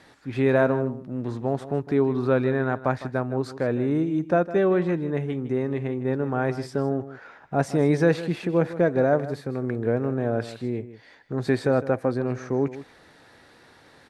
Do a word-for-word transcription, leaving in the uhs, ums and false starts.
geraram uns bons conteúdos ali, né, na parte da música ali, e tá até hoje ali, né, rendendo e rendendo mais, e são, assim, a Isa acho que chegou a ficar grávida, se eu não me engano, né, acho que, não sei se ela tá fazendo um show,